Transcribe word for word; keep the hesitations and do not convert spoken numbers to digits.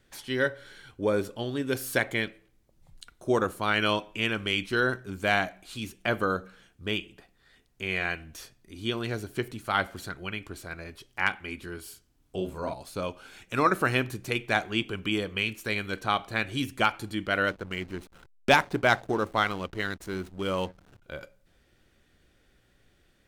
Last year was only the second quarterfinal in a major that he's ever made. And he only has a fifty-five percent winning percentage at majors overall. So in order for him to take that leap and be a mainstay in the top ten, he's got to do better at the majors. Back-to-back quarterfinal appearances will uh,